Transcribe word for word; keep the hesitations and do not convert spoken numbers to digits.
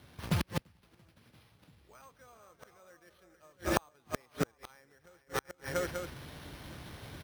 Welcome to another edition of Papa's Basement. I am your host, my host,